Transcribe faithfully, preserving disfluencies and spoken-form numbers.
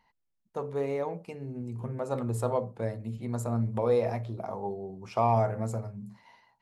طب هي ممكن يكون مثلا بسبب ان في مثلا بواقي اكل او شعر مثلا،